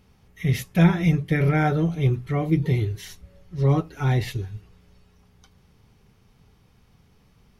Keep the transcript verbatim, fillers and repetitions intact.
Está enterrado en Providence, Rhode Island.